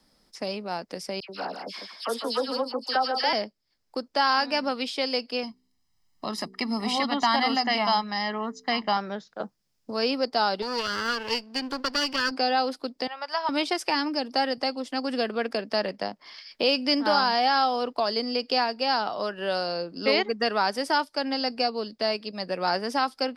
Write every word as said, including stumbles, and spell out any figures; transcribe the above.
सही बात है, सही सही बात बात है। और सुबह है। सुबह कुत्ता कुत्ता पता है, कुत्ता आ गया हम्म भविष्य लेके और सबके भविष्य वो तो उसका बताने रोज लग का ही गया। काम है, रोज का ही काम है उसका। वही बता रही हूँ यार, एक दिन तो पता है क्या करा उस कुत्ते ने, मतलब हमेशा स्कैम करता रहता है, कुछ ना कुछ गड़बड़ करता रहता है। एक दिन तो हाँ। आया और कॉलिन लेके आ गया और अ, लोगों फिर के दरवाजे साफ करने लग गया, बोलता है कि मैं दरवाजे साफ कर